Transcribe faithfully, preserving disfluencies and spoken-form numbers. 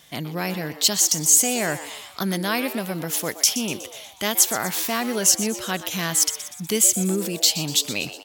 and writer Justin Sayre on the night of November fourteenth. That's for our fabulous new podcast, This Movie Changed Me.